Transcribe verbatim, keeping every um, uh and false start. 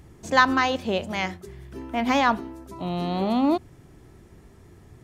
Slam mây thiệt nè. Em thấy không? Ừ.